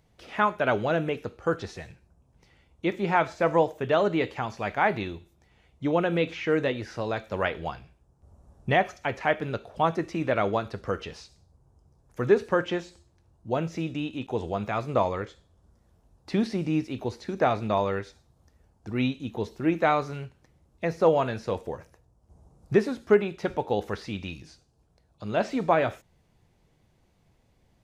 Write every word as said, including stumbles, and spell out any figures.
account that I want to make the purchase in. If you have several Fidelity accounts like I do, you want to make sure that you select the right one. Next, I type in the quantity that I want to purchase. For this purchase, one C D equals one thousand dollars, two C Ds equals two thousand dollars, three equals three thousand dollars, and so on and so forth. This is pretty typical for C Ds. Unless you buy a